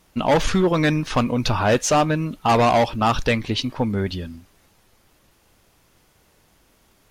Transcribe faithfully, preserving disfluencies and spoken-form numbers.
Aufführungen von unterhaltsamen, aber auch nachdenklichen Komödien.